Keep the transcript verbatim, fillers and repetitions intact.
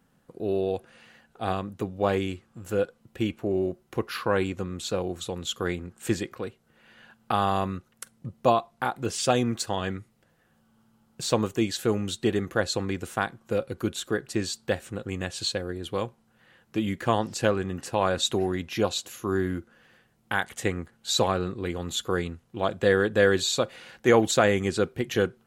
or um, the way that people portray themselves on screen physically. Um, but at the same time, some of these films did impress on me the fact that a good script is definitely necessary as well. That you can't tell an entire story just through acting silently on screen. Like there, there is so, the old saying is a picture